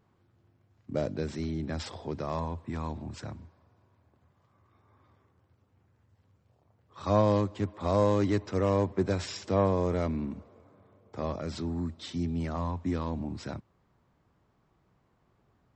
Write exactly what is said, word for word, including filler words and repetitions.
بعد از این از خدا بیاموزم. خاک پای تو را به دست آرم تا از او کیمیا بیاموزم.